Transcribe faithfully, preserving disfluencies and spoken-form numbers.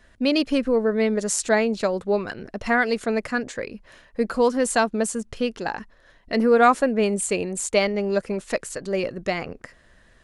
Many people remembered a strange old woman, apparently from the country, who called herself Missus Pegler, and who had often been seen standing looking fixedly at the bank.